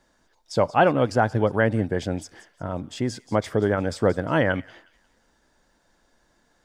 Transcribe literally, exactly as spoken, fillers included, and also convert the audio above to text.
So I don't know exactly what Randy envisions. Um, she's much further down this road than I am.